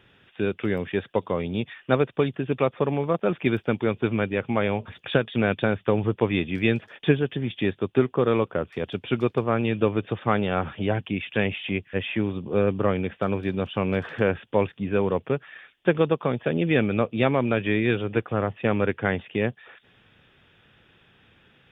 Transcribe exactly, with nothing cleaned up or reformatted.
czują się spokojni. Nawet politycy Platformy Obywatelskiej występujący w mediach mają sprzeczne często wypowiedzi, więc czy rzeczywiście jest to tylko relokacja, czy przygotowanie do wycofania jakiejś części sił zbrojnych Stanów Zjednoczonych z Polski, z Europy, tego do końca nie wiemy. No, ja mam nadzieję, że deklaracje amerykańskie